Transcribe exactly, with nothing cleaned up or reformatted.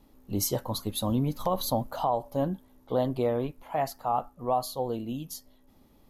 Les circonscriptions limitrophes sont Carleton, Glengarry, Prescott, Russell et Leeds.